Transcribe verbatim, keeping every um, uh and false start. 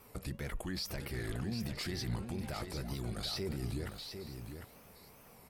Per questa che è l'undicesima puntata di una serie di